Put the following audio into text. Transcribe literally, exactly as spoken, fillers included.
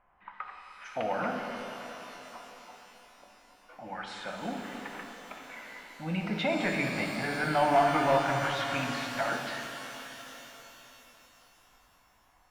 or, or so. We need to change a few things. This is no longer welcome for screen start.